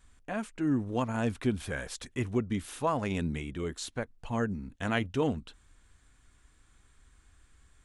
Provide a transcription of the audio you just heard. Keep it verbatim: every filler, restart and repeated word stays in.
After what I've confessed, it would be folly in me to expect pardon, and I don't.